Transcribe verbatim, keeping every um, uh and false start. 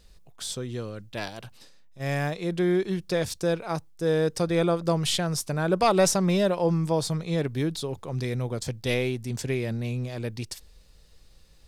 också gör där. Eh, är du ute efter att eh, ta del av de tjänsterna eller bara läsa mer om vad som erbjuds och om det är något för dig, din förening eller ditt